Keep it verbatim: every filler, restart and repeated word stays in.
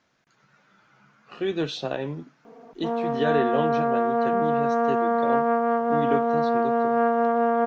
Rüdelsheim étudia les langues germaniques à l'université de Gand où il obtint son doctorat.